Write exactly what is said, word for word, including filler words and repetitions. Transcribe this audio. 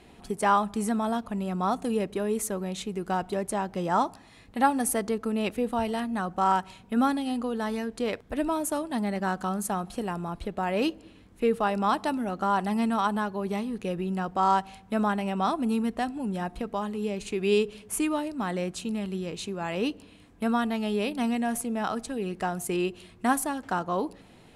ဖြစ်ကြောင်းဒီဇင်ဘာလခုနှစ်ရက်မှာသူရဲ့ပြောရေးဆိုခွင့်ရှိသူကပြောကြားခဲ့ရာ၂၀၂၁ခုနှစ်ဖေဖော်ဝါရီလနောက်ပိုင်းမြန်မာနိုင်ငံကိုလာရောက်တဲ့ပထမဆုံးနိုင်ငံတကာခေါင်းဆောင်ဖြစ်လာမှာဖြစ်ပါတယ်။ဖေဖော်ဝါရီမှာတပ်မတော်ကနိုင်ငံတော်အာဏာကိုရယူခဲ့ပြီးနောက်ပိုင်းမြန်မာနိုင်ငံမှာမငြိမ်မသက်မှုများဖြစ်ပွားလျက်ရှိပြီးစီးပွားရေးမှာလည်းချီးနှဲလျက်ရှိပါတယ်။မြန်မာနိုင်ငံရဲ့နိုင်ငံတော်စီမံအုပ်ချုပ်ရေးကောင်စီ နာဆာ ကကို